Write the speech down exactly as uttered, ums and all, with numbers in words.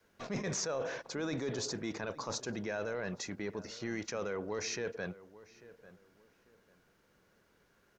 And so it's really good just to be kind of clustered together and to be able to hear each other worship and